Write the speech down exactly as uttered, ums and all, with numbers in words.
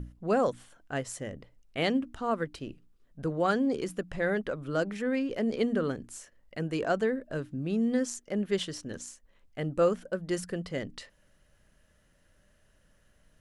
Wealth, I said, and poverty. The one is the parent of luxury and indolence, and the other of meanness and viciousness, and both of discontent.